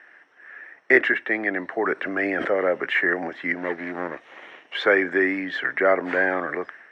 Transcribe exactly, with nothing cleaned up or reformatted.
interesting and important to me and thought I would share them with you. Maybe you want to save these or jot them down or look